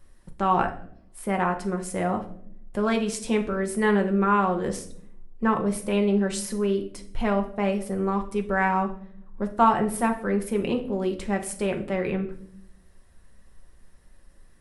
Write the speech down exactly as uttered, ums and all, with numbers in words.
I thought, said I to myself, the lady's temper is none of the mildest, notwithstanding her sweet, pale face and lofty brow, where thought and suffering seem equally to have stamped their impress.